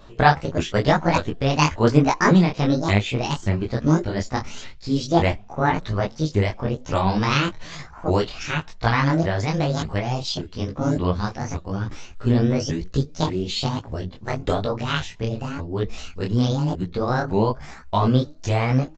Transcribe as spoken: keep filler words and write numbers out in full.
praktikus vagy gyakorlati példát hozni, de ami nekem így elsőre eszembe jutott, mondtad ezt a kisgyerekkort, vagy kisgyerekkori traumát, hogy hát talán amire az ember ilyenkor elsőként gondolhat, azok a különböző tikkelések, vagy, vagy dadogás például, vagy ilyen jellegű dolgok, amikkel